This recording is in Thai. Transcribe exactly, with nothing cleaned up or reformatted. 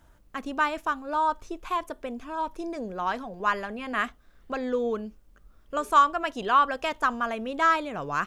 อธิบายให้ฟังรอบที่แทบจะเป็นรอบที่หนึ่งร้อยของวันแล้วเนี่ยนะบอลลูนเราซ้อมกันมากี่รอบแล้วแกจำอะไรไม่ได้เลยเหรอวะ